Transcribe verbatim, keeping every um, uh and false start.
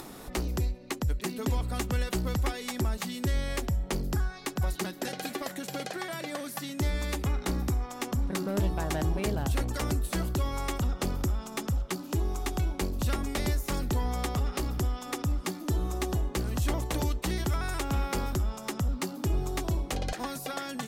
Depuis te voir quand je me lève, je peux pas imaginer. Passe ma tête, tu crois que je peux plus aller au ciné. Promoted by Manuela. Je compte sur toi. Jamais sans toi. Un jour tout ira. On s'ennuie.